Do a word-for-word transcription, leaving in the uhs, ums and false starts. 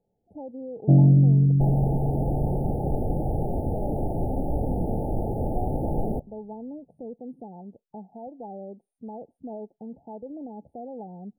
Toby Wyman, the One Link Safe and Sound, a hardwired smart smoke and carbon monoxide alarm